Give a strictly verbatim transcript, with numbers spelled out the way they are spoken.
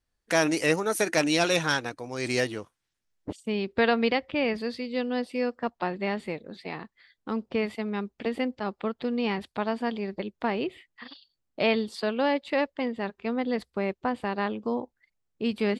Cani- es una cercanía lejana, como diría yo. Sí, pero mira que eso sí yo no he sido capaz de hacer. O sea, aunque se me han presentado oportunidades para salir del país, el solo hecho de pensar que me les puede pasar algo y yo